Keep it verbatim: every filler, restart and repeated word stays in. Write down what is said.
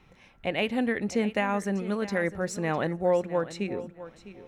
and eight hundred ten thousand military personnel in World War Two.